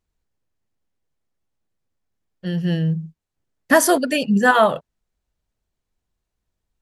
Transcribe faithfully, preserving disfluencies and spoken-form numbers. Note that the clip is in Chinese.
嗯哼，他说不定你知道，